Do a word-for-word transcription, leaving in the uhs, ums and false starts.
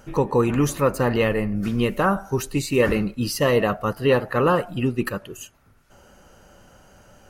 Mexikoko ilustratzailearen bineta justiziaren izaera patriarkala irudikatuz.